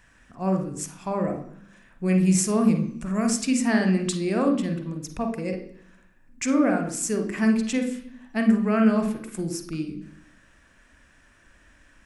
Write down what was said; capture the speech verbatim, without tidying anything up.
Oliver's horror, when he saw him, thrust his hand into the old gentleman's pocket, drew out a silk handkerchief, and run off at full speed.